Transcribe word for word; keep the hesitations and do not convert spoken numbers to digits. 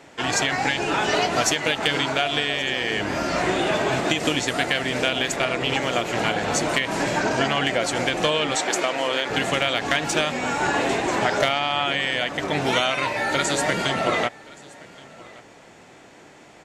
Y siempre, siempre hay que brindarle un título y siempre hay que brindarle estar mínimo en las finales. Así que es una obligación de todos los que estamos dentro y fuera de la cancha. Acá eh, hay que conjugar tres aspectos importantes.